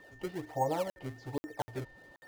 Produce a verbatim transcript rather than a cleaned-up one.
Diese Vorname geht zurück auf den